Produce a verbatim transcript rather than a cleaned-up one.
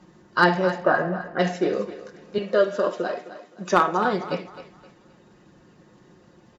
I have done, I feel, in terms of like drama and act.